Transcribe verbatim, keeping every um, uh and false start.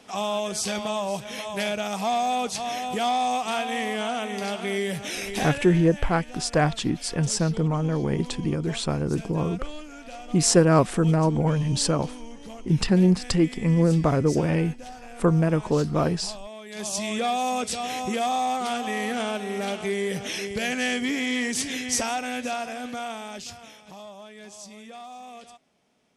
After he had packed the statutes and sent them on their way to the other side of the globe, he set out for Melbourne himself, intending to take England by the way for medical advice.